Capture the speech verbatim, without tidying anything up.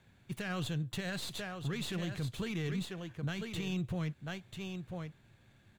three thousand tests recently completed, recently completed nineteen point nineteen point